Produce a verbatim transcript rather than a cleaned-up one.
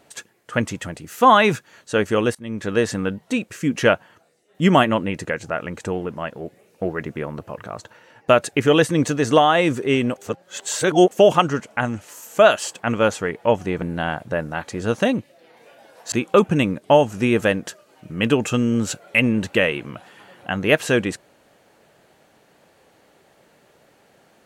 twenty twenty-five. So if you're listening to this in the deep future, you might not need to go to that link at all. It might al- already be on the podcast. But if you're listening to this live in the four hundred first anniversary of the event, uh, then that is a thing. It's the opening of the event, Middleton's Endgame. And the episode is